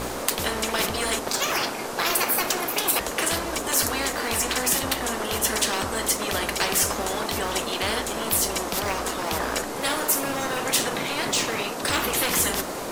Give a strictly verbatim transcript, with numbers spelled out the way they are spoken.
and might be like, Karen, why is that stuck in the freezer? Because I'm this weird crazy person who needs her chocolate to be like ice cold to be able to eat it. It needs to be rock hard. Now let's move on over to the pantry. Coffee Fixin'.